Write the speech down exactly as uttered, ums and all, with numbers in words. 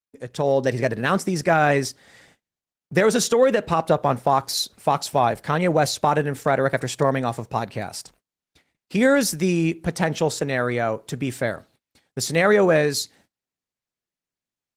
told that he's got to denounce these guys. There was a story that popped up on Fox Fox five. Kanye West spotted in Frederick after storming off of podcast. Here's the potential scenario, to be fair. The scenario is